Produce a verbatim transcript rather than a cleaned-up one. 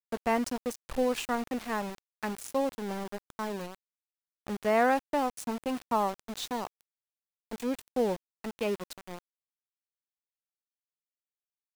but bent of his poor shrunken hand, and sought among the filing. And there I felt something hard and sharp, and drew it forth and gave it to him.